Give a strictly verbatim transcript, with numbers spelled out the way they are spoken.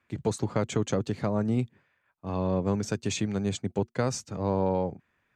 všetkých poslucháčov. Čaute chalani. Uh, veľmi sa teším na dnešný podcast. Uh,